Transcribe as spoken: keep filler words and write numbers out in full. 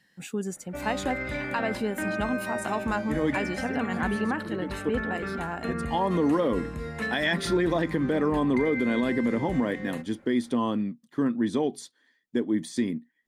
Schulsystem falsch läuft, aber ich will jetzt nicht noch ein Fass aufmachen. Also ich habe dann mein Abi gemacht, relativ spät, weil ich ja... It's on the road. I actually like him better on the road than I like him at home right now, just based on current results that we've seen.